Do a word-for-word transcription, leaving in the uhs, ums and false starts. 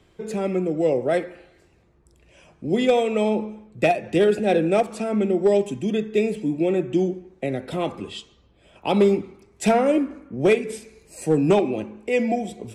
Time in the world, right? We all know that there's not enough time in the world to do the things we want to do and accomplish. I mean, time waits for no one. It moves